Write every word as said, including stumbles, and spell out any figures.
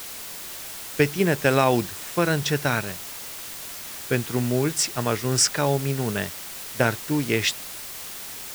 Pe tine te laud fără încetare. Pentru mulți am ajuns ca o minune, dar tu ești